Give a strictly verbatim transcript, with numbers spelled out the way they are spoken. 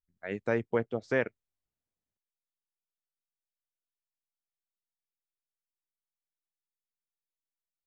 Ahí está dispuesto a hacer.